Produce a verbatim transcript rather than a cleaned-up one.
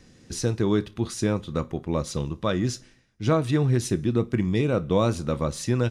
sessenta e oito por cento da população do país já haviam recebido a primeira dose da vacina